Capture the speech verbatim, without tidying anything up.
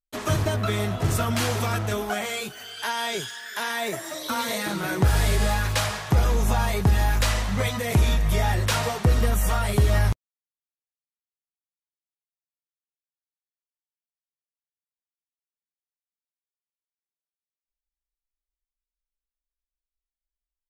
Put the bin, so move out the way. I, I, I am a rider, provider. Bring the heat, girl, I will bring the fire.